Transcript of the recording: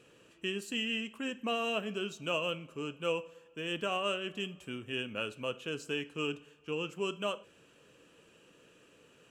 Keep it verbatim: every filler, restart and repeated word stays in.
His secret mind as none could know. They dived into him as much as they could. George would not